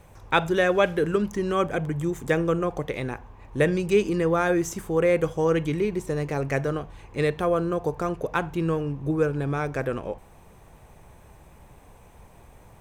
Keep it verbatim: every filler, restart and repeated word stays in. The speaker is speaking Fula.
Abdoulaye Wade lomtinoɗo Abdou Diouf jangganno koto E N A Lamine Gueye ina wawi siforede hoorejo leydi Sénégal gadano ene tawanno ko kanko ardino gouvernement gadano o